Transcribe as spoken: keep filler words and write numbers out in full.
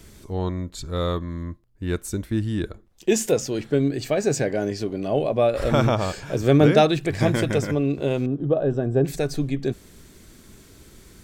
Und ähm, jetzt sind wir hier. Ist das so? Ich bin, ich weiß es ja gar nicht so genau, aber ähm, also wenn man nee? dadurch bekannt wird, dass man ähm, überall seinen Senf dazu gibt,